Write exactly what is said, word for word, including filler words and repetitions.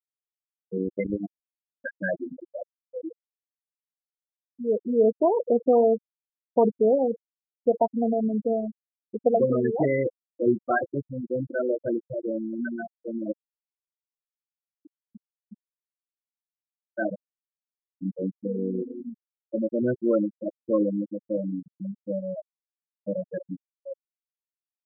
Y, y eso, eso, ¿por qué? ¿Qué pasa normalmente? ¿Es la bueno, es que el parque se encuentra localizado en una zona. Claro. Entonces, como que no es bueno estar solo en esa zona, no sé, para hacer